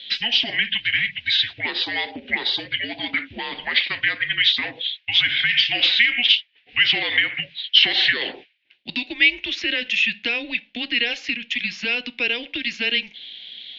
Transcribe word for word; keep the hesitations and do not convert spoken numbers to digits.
não somente o direito de circulação à população de modo adequado, mas também a diminuição dos efeitos nocivos do isolamento social. O documento será digital e poderá ser utilizado para autorizar a